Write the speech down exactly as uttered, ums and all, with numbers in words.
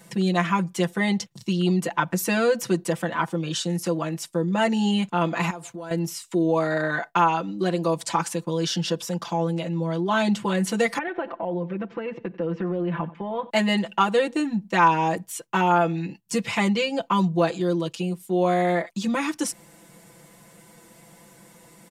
me, and I have different themed episodes with different affirmations. So one's for money. Um, I have ones for um, letting go of toxic relationships and calling in more aligned ones. So they're kind of like all over the place, but those are really helpful. And then other than that, um, depending on what you're looking for, you might have to